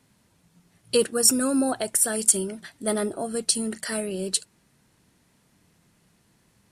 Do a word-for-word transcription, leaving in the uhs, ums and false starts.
It was no more exciting than an over-tuned carriage